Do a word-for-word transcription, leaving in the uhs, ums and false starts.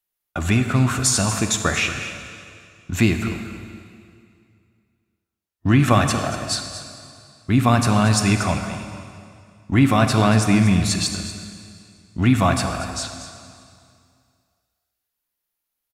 A vehicle for self-expression. Vehicle. Revitalize. Revitalize the economy. Revitalize the immune system. Revitalize.